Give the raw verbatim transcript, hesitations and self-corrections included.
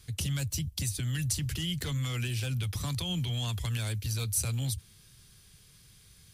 climatiques qui se multiplient, comme les gels de printemps, dont un premier épisode s'annonce